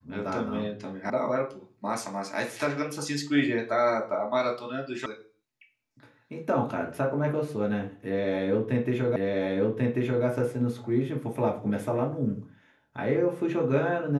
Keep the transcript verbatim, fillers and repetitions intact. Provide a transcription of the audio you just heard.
Não Eu dá, também, não. eu também. Ah, da hora, pô. Massa, massa. Aí você tá jogando Assassin's Creed, né? Tá, tá maratonando o jogo. Então, cara, tu sabe como é que eu sou, né? É, eu tentei jogar, é, eu tentei jogar Assassin's Creed, vou falar, vou começar lá no um. Aí eu fui jogando,